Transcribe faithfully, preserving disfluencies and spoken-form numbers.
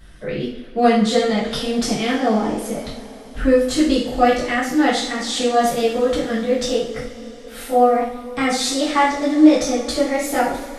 when Janet came to analyze it, proved to be quite as much as she was able to undertake. For, as she had admitted to herself,